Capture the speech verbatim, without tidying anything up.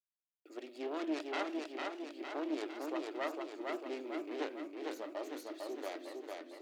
В регионе Японии Япония внесла вклад в укрепление мира и безопасности в Судане.